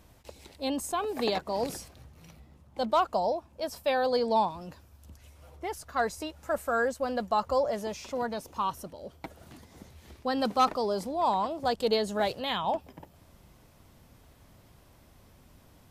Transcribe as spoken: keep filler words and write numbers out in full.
In some vehicles, the buckle is fairly long. This car seat prefers when the buckle is as short as possible. When the buckle is long, like it is right now,